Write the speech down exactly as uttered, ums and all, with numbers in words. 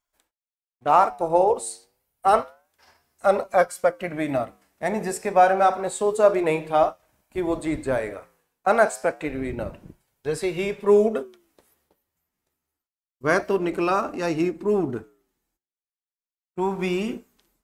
Dark horse अन unexpected winner, यानी जिसके बारे में आपने सोचा भी नहीं था कि वो जीत जाएगा, अनएक्सपेक्टेड विनर। जैसे ही प्रूव्ड, वह तो निकला, या ही प्रूव्ड टू बी